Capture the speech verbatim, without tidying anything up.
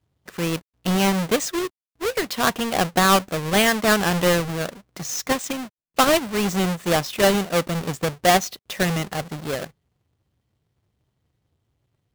Fried, and this week we are talking about the land down under. We are discussing five reasons the Australian Open is the best tournament of the year.